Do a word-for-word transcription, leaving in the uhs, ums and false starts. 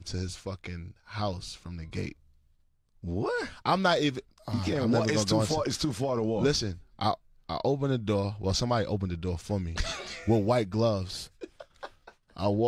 to his fucking house from the gate. What? I'm not even. You uh, can't walk. It's too far. It's too far to walk. Listen, I I opened the door. Well, somebody opened the door for me with white gloves. I walked.